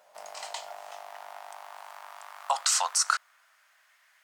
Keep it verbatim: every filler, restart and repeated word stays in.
Otwock.